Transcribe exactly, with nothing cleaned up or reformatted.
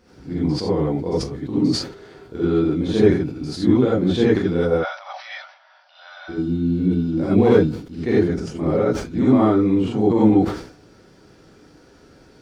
للنصارى منتصرة في تونس، مشاكل السيولة، مشاكل الأموال، كيفية الاستثمارات. اليوم نشوفوا